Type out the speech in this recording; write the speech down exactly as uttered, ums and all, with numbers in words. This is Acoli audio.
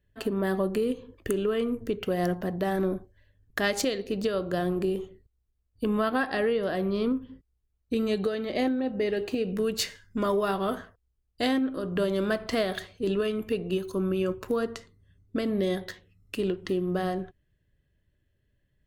kimakogi pi lweny pi twero pa dano kacel ki jo gangi. I mwaka aryo anyim, inge gonyo en me bedo ki buc ma woko, en odonyo matek I lweny pi giko miyo pwot me nek ki lutim bal.